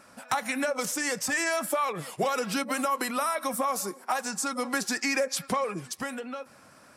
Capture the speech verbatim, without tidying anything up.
I can never see a tear falling. Water dripping on me like a faucet. I just took a bitch to eat at Chipotle. Spend another...